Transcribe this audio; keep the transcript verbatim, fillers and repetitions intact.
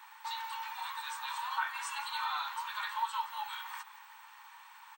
トップを置いてですね、フロアペース的にはそれから表情フォーム